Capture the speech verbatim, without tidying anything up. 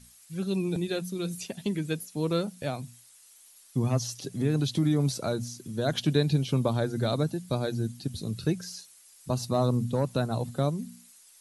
führen nie dazu, dass sie eingesetzt wurde. Ja. Du hast während des Studiums als Werkstudentin schon bei Heise gearbeitet, bei Heise Tipps und Tricks. Was waren dort deine Aufgaben?